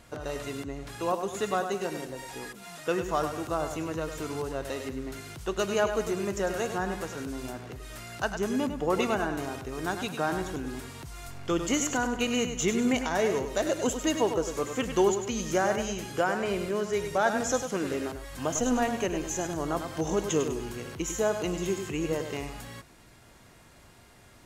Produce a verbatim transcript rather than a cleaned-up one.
आता है दिल में तो आप उससे बातें करने लगते हो। कभी फालतू का हंसी मजाक शुरू हो जाता है जिम में। तो कभी आपको जिम में चल रहे गाने पसंद नहीं आते, आप जिम में बॉडी बनाने आते हो ना कि गाने सुनने। तो जिस काम के लिए जिम में आए हो पहले उस पर फोकस करो, फिर दोस्ती यारी गाने म्यूजिक बाद में सब सुन लेना। मसल माइंड कनेक्शन होना बहुत जरूरी है, इससे आप इंजरी फ्री रहते हैं।